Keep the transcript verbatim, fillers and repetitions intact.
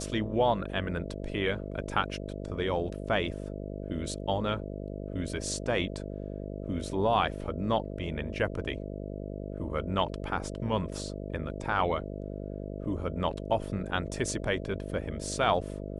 scarcely one eminent peer attached to the old faith, whose honour, whose estate, whose life had not been in jeopardy, who had not passed months in the Tower, who had not often anticipated for himself